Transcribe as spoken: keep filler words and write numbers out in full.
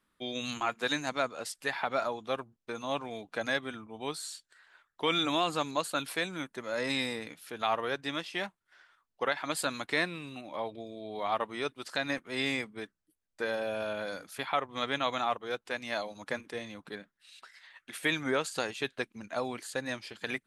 ومعدلينها بقى بأسلحة بقى وضرب نار وكنابل وبص. كل معظم اصلا الفيلم بتبقى ايه في العربيات دي ماشية ورايحة مثلا مكان، او عربيات بتخانق ايه بت آه، في حرب ما بينها وبين عربيات تانية او مكان تاني وكده. الفيلم يا اسطى هيشدك من اول ثانية، مش هيخليك